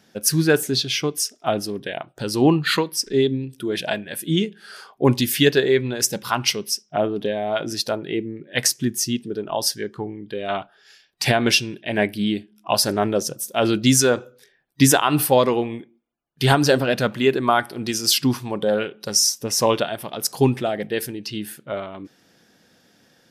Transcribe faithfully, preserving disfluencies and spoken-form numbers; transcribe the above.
Der zusätzliche Schutz, also der Personenschutz eben durch einen F I. Und die vierte Ebene ist der Brandschutz, also der sich dann eben explizit mit den Auswirkungen der thermischen Energie auseinandersetzt. Also diese, diese Anforderungen, die haben sich einfach etabliert im Markt und dieses Stufenmodell, das, das sollte einfach als Grundlage definitiv ähm,